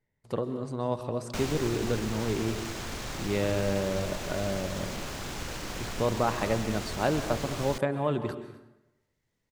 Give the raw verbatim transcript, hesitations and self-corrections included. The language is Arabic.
افترضنا مثلا ان هو خلاص كبر ويقدر ان هو ايه ي... آه، يختار بقى حاجات بنفسه، هل تعتقد هو فعلا هو اللي بيختار